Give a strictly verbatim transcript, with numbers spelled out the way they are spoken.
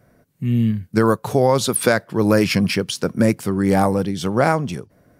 Mm. There are cause-effect relationships that make the realities around you.